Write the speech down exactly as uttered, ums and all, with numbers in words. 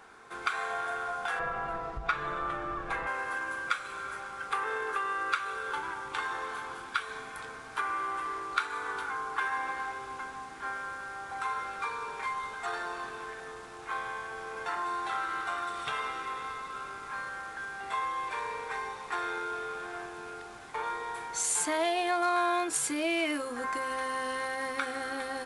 Sail on, silver girl.